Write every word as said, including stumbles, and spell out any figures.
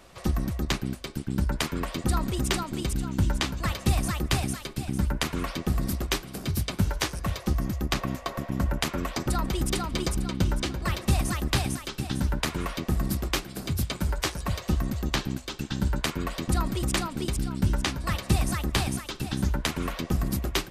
Jump beats, jump beats, jump beats, like this, like this, like this. Jump beats, jump beats, jump beats, like this, like this, like this. Jump beats, jump beats, jump beats, like this, like this, like this.